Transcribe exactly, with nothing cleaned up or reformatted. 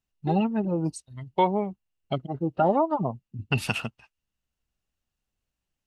Ai, meu Deus do céu. O povo aproveitava ou não?